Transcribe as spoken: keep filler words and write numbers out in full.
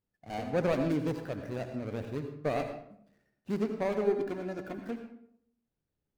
Uh, whether I can leave this country, that's another issue, but do you think Florida will become another country?